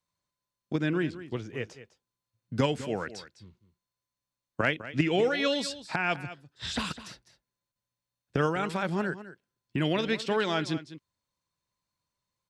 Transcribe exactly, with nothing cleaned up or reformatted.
Within reason. What is it? Go for it. Right? The Orioles have sucked. They're around five hundred. You know, one of the big storylines in